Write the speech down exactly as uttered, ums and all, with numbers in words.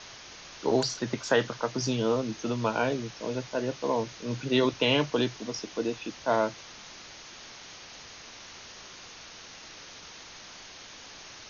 Ou você tem que sair para ficar cozinhando e tudo mais, então já estaria pronto. Não perderia o tempo ali para você poder ficar